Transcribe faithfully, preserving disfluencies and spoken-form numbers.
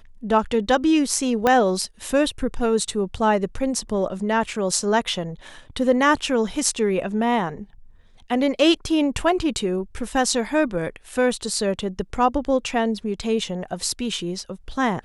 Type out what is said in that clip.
Doctor W C Wells first proposed to apply the principle of natural selection to the natural history of man, and in eighteen twenty-two Professor Herbert first asserted the probable transmutation of species of plants.